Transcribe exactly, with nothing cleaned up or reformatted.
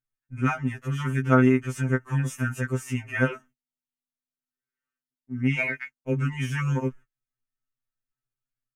Dla mnie to, że wydali piosenkę Constance jako singiel, mi obniżyło